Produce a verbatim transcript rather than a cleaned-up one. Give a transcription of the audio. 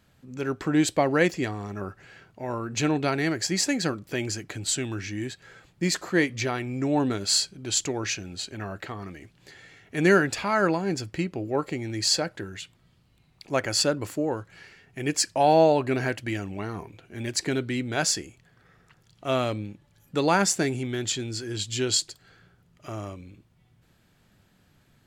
that are produced by Raytheon or, or General Dynamics. These things aren't things that consumers use. These create ginormous distortions in our economy. And there are entire lines of people working in these sectors, like I said before, and it's all going to have to be unwound, and it's going to be messy. Um, the last thing he mentions is just um,